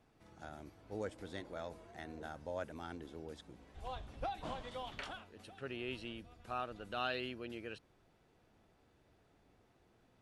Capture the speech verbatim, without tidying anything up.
Um, always present well, and uh, buy demand is always good. It's a pretty easy part of the day when you get a